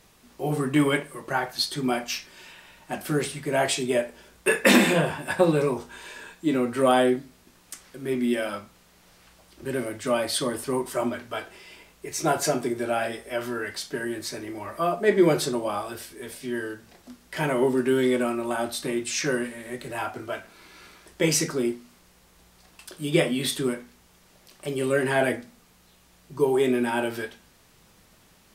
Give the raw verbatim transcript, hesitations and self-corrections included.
overdo it or practice too much, at first you could actually get a little, you know, dry, maybe a bit of a dry, sore throat from it, but it's not something that I ever experience anymore. Uh, maybe once in a while, if, if you're kind of overdoing it on a loud stage, sure, it, it can happen, but basically, you get used to it, and you learn how to go in and out of it